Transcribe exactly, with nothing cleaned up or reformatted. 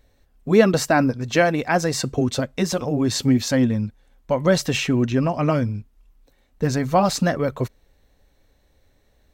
We understand that the journey as a supporter isn't always smooth sailing, but rest assured you're not alone. There's a vast network of